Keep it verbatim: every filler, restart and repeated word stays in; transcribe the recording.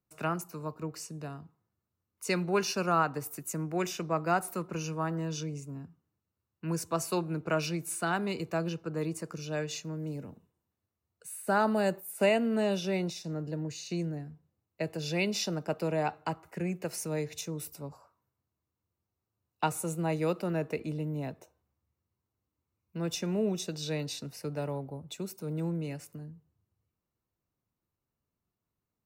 пространство вокруг себя, тем больше радости, тем больше богатства проживания жизни мы способны прожить сами и также подарить окружающему миру. Самая ценная женщина для мужчины — это женщина, которая открыта в своих чувствах. Осознает он это или нет. Но чему учат женщин всю дорогу? Чувства неуместны.